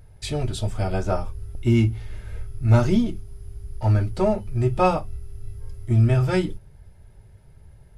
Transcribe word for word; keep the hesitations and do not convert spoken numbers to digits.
de son frère Lazare. Et Marie, en même temps, n'est pas une merveille